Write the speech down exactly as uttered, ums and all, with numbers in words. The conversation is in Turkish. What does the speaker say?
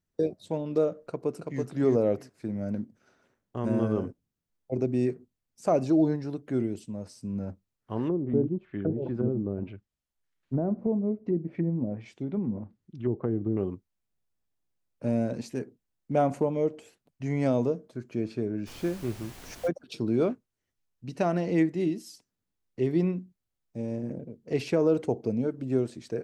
Ve sonunda kapatıp Kapatıp yüklüyorlar yük. artık filmi. Yani e, Anladım. orada bir sadece oyunculuk görüyorsun aslında. Anladım. Bir Böyle ilginç bir film. Hiç izlemedim daha önce. Man from Earth diye bir film var. Hiç duydun mu? Yok, hayır, duymadım. E, işte Man from Earth dünyalı Türkçe'ye çevirişi. Hı hı. Şöyle açılıyor. Bir tane evdeyiz. Evin e, eşyaları toplanıyor. Biliyoruz işte